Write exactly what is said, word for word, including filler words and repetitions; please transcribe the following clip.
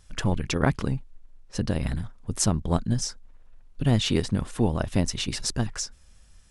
"I told her directly," said Diana, with some bluntness. "But as she is no fool, I fancy she suspects."